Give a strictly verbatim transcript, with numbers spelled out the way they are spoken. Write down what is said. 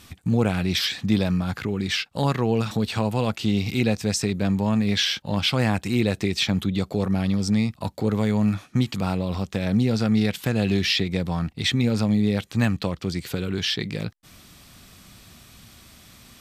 morális dilemmákról is. Arról, hogyha valaki életveszélyben van, és a saját életét sem tudja kormányozni, akkor vajon mit vállalhat el? Mi az, amiért felelőssége van, és mi az, amiért nem tartozik felelősséggel?